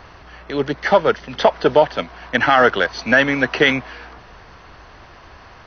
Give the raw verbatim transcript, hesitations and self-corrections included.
It would be covered from top to bottom in hieroglyphs, naming the king